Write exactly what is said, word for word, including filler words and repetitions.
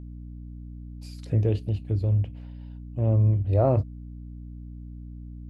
Das klingt echt nicht gesund. Ähm, ja.